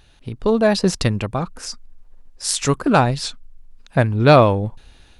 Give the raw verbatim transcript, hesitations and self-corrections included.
He pulled out his tinderbox, struck a light, and lo!